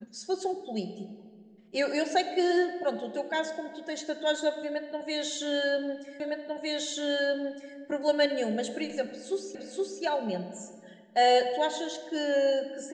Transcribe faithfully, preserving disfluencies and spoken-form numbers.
Se fosse um político, eu, eu sei que, pronto, o teu caso, como tu tens tatuagens, obviamente não vês, hum, obviamente não vês hum, problema nenhum, mas, por exemplo, soci- socialmente, ah, tu achas que, que